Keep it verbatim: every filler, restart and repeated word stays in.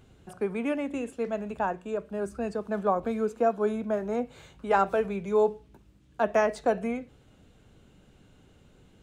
कोई वीडियो नहीं थी, इसलिए मैंने निकाल के अपने उसने जो अपने ब्लॉग में यूज़ किया वही मैंने यहाँ पर वीडियो अटैच कर दी।